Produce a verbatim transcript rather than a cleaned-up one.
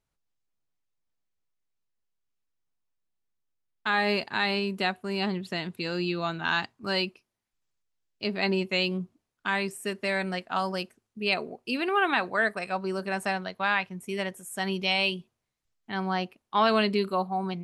I I definitely one hundred percent feel you on that. Like, if anything, I sit there and like I'll like be at even when I'm at work, like I'll be looking outside. I'm like, wow, I can see that it's a sunny day, and I'm like, all I want to do go home and